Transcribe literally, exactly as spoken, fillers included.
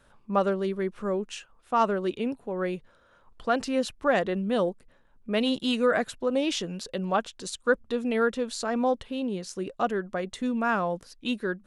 motherly reproach, fatherly inquiry, plenteous bread and milk, many eager explanations, and much descriptive narrative simultaneously uttered by two mouths eager